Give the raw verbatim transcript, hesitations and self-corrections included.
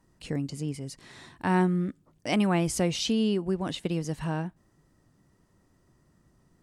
curing diseases. Um, anyway, so she, we watched videos of her.